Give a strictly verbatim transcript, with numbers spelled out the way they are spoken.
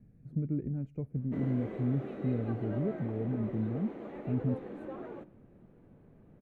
Inhaltsstoffe, die eben noch nicht hier reserviert wurden in Bildern, dann kannst